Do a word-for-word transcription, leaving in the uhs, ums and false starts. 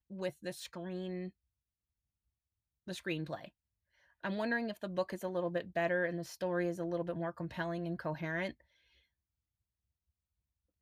with the screen, the screenplay. I'm wondering if the book is a little bit better and the story is a little bit more compelling and coherent.